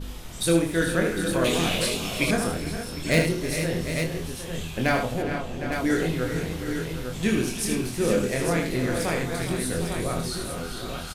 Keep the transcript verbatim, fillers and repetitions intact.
So we fear greatness for our lives because of it. And did this thing, and did this thing. And now behold, we are in your hand. Do as it seems good and right in your sight to do so to us.